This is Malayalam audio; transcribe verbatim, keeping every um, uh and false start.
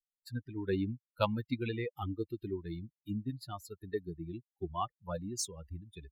പ്രവചനത്തിലൂടെയും കമ്മിറ്റികളിലെ അംഗത്വത്തിലൂടെയും ഇന്ത്യൻ ശാസ്ത്രത്തിന്റെ ഗതിയിൽ കുമാർ വലിയ സ്വാധീനം ചെലുത്തി.